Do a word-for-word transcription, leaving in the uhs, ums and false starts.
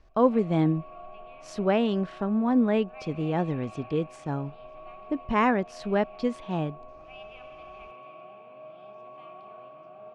over them, swaying from one leg to the other as he did so. The parrot swept his head.